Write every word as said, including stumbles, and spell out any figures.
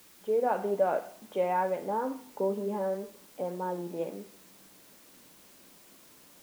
J B Jeyaretnam, Goh Yihan and Mah Li Lian.